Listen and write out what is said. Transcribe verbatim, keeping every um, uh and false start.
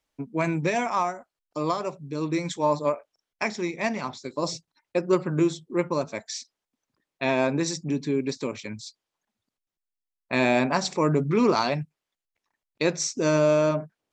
When there are a lot of buildings, walls, or actually any obstacles, it will produce ripple effects. And this is due to distortions. And as for the blue line, it's the